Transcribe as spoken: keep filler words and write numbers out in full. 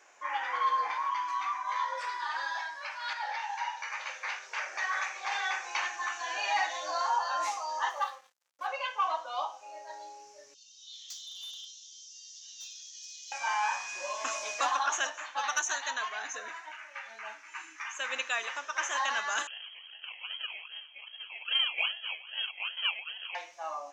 Papakasal, papakasal ka na ba? Sabi, sabi ni Carla, papakasal ka na ba?